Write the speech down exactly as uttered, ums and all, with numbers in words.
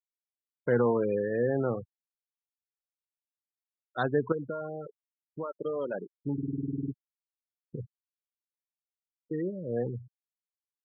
Pero bueno, haz de cuenta cuatro dólares. Sí, bueno.